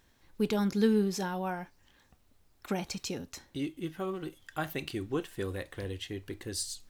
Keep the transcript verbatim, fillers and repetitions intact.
we don't lose our gratitude. You, you probably, I think you would feel that gratitude because